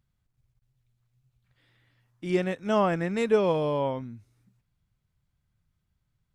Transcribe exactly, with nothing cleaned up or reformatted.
Y en, no, en enero...